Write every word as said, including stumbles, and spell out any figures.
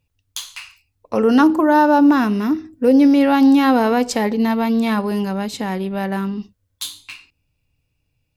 Olunaku lwa bamaama lunyumirwa nnyo abo abakyalina bannyaabwe nga bakyali balamu.